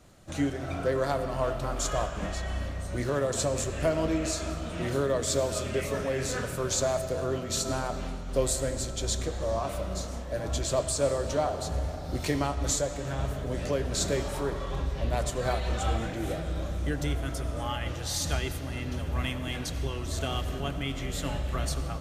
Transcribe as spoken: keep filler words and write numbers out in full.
They were having a hard time stopping us. We hurt ourselves with penalties. We hurt ourselves in different ways in the first half, the early snap, those things that just killed our offense, and it just upset our drives. We came out in the second half and we played mistake-free, and that's what happens when you do that. Your defensive line just stifling, the running lanes closed up. What made you so impressed with how